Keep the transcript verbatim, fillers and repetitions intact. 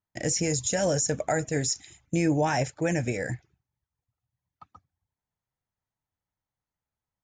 as he is jealous of Arthur's new wife, Guinevere.